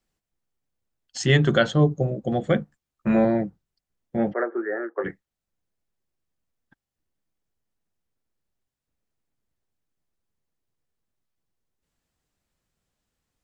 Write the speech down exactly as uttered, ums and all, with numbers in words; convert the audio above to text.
Sí, en tu caso, ¿cómo, cómo fue? ¿Cómo, cómo fueron tus días en el colegio?